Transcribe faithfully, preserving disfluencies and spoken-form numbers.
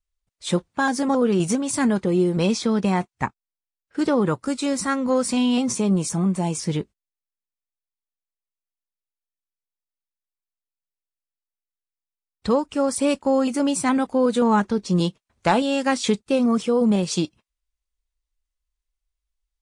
ショッパーズモール泉佐野という名称であった。府道ろくじゅうさんごう線沿線に存在する。東京セイコー泉佐野工場跡地に大映が出店を表明し、